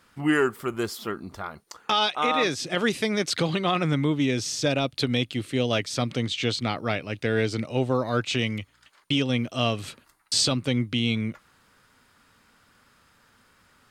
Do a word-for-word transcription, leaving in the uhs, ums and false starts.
weird for this certain time. Uh, it um, is. Everything that's going on in the movie is set up to make you feel like something's just not right. Like there is an overarching feeling of something being